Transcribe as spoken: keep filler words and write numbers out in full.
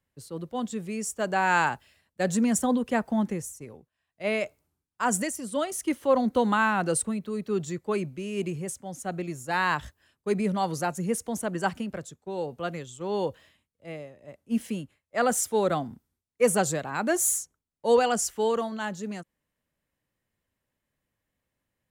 Pessoa, do ponto de vista da, da dimensão do que aconteceu. É, as decisões que foram tomadas com o intuito de coibir e responsabilizar, coibir novos atos e responsabilizar quem praticou, planejou, é, é, enfim, elas foram exageradas ou elas foram na dimensão